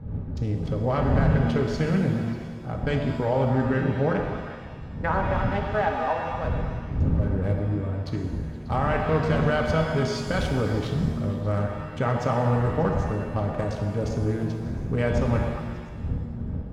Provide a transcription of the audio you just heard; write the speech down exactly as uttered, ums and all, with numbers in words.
team. So we'll have you back on the show soon, and uh, thank you for all of your great reporting. No, no, thanks for having me. Always a pleasure. It's a pleasure having you on too. All right, folks, that wraps up this special edition of uh, John Solomon Reports, the podcast from Just the News. We had so much